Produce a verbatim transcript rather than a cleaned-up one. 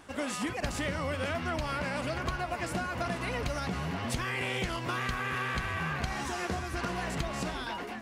Because you gotta share with everyone else. With the motherfucking style, but it is right. Tiny on my